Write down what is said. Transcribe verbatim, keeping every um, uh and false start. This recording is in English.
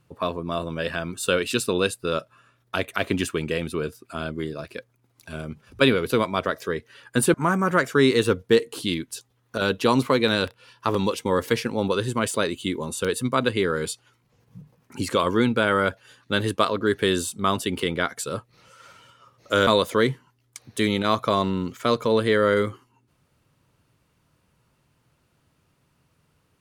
more powerful Mile of Mayhem. So it's just a list that I, I can just win games with. I really like it. Um, but anyway, we're talking about Madrak three. And so my Madrak three is a bit cute. Uh, John's probably going to have a much more efficient one, but this is my slightly cute one. So it's in Band of Heroes. He's got a Rune Bearer, and then his battle group is Mountain King Axa. Uh, Hala three, Dunian Archon, Felcaller hero.